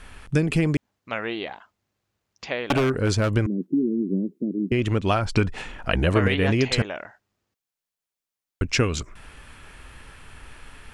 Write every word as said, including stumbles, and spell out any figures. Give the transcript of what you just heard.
Then came the Maria Taylor. As have been my feelings after the engagement lasted, I never Maria made any attempt but chosen.